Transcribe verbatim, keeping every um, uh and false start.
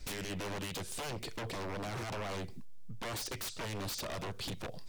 the ability to think, okay, well now how do I best explain this to other people?